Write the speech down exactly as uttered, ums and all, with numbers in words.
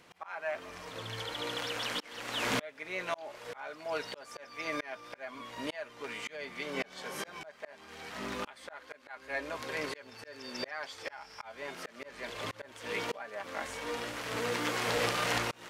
fare Pellegrinul al mult o să vină miercuri, joi, vineri și sâmbătă, așa că dacă nu prindem zilele astea, avem să mergem cu pențele goale acasă.